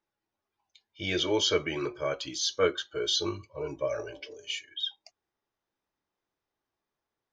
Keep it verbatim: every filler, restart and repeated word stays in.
He has also been the party's spokesperson on environmental issues.